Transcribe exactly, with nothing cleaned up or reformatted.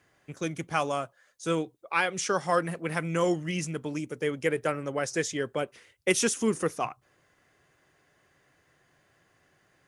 and Clint Capella. So I'm sure Harden would have no reason to believe that they would get it done in the West this year, but it's just food for thought.